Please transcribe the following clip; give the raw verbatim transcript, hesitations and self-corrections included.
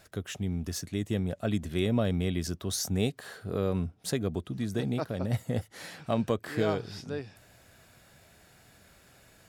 kakšnim desetletjem ali dvema imeli za to sneg, um, vse ga bo tudi zdaj nekaj, ne? Ampak... Ja, zdaj...